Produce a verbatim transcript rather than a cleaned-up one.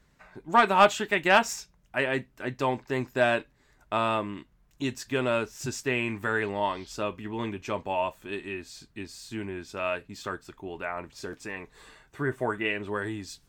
ride the hot streak, I guess. I, I, I don't think that um, it's going to sustain very long, so be willing to jump off as, as soon as uh, he starts to cool down. If you start seeing three or four games where he's